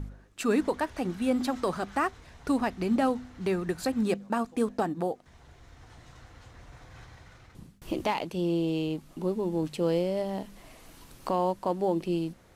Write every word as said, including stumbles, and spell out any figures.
chuối của các thành viên trong tổ hợp tác thu hoạch đến đâu đều được doanh nghiệp bao tiêu toàn bộ. Hiện tại thì với một buồng chuối có có buồng thì